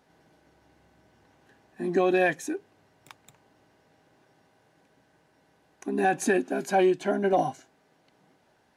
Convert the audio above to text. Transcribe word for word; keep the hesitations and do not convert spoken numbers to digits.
and go to exit. And that's it. That's how you turn it off.